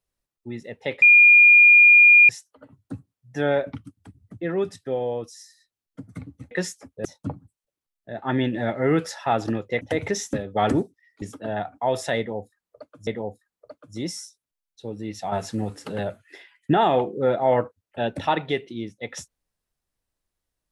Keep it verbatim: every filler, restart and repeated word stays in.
with a text. The root dot text. Uh, I mean, uh, root has no text uh, value is uh, outside of of this, so this is not. Uh, now uh, our uh, target is X.